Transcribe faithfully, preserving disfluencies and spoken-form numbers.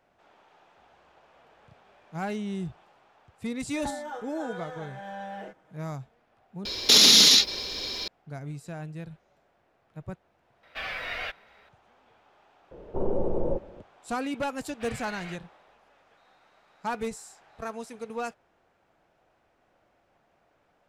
Hai. Vinicius. Uh, enggak gol. Ya. Enggak bisa anjir. Dapat. Saliba nge-shoot dari sana anjir. Habis pramusim kedua.